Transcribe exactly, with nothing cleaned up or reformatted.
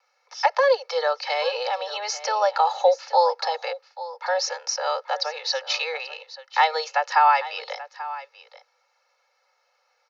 I thought he did okay. I mean, he was still like a hopeful type of person, so that's why he was so cheery. At least that's how I viewed it.